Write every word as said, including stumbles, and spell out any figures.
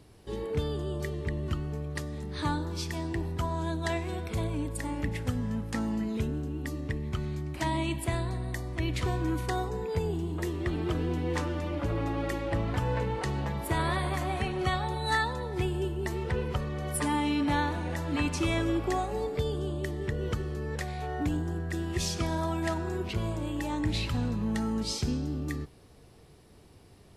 熟悉。